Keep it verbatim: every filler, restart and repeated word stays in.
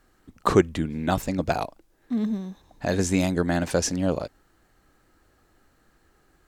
could do nothing about. Mm-hmm. How does the anger manifest in your life?